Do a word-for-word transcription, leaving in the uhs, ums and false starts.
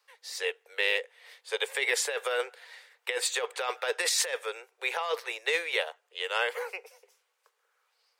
Submit. So the figure seven gets the job done. But this seven, we hardly knew you, you know.